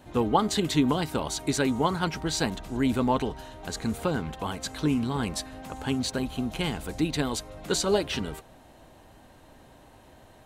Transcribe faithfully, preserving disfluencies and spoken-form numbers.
The one twenty-two Mythos is a one hundred percent Riva model, as confirmed by its clean lines, a painstaking care for details, the selection of